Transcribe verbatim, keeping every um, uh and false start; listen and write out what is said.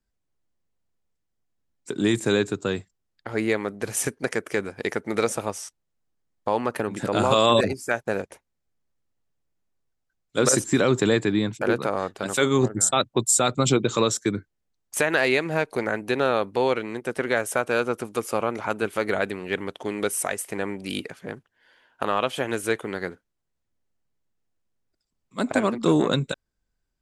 ليه ثلاثة طيب؟ هي مدرستنا كانت كده، هي كانت مدرسة خاصة، فهم كانوا بيطلعوا اه. ابتدائي الساعة تلاتة. لا بس بس كتير قوي ثلاثة دي، انا فاكر. تلاتة اه، ده انا انا كنت فاكر كنت برجع. الساعة كنت الساعة اتناشر دي خلاص كده. بس احنا ايامها كان عندنا باور ان انت ترجع الساعة تلاتة تفضل سهران لحد الفجر عادي، من غير ما تكون بس عايز تنام دقيقة، فاهم؟ انا معرفش احنا ازاي كنا كده. ما انت عارف انت برضو الحوار؟ انت